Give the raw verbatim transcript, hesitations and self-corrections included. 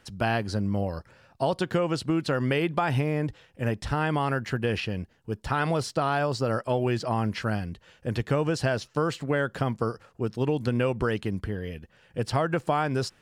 bags, and more. All Tecovas boots are made by hand in a time-honored tradition with timeless styles that are always on trend. And Tecovas has first wear comfort with little to no break-in period. It's hard to find this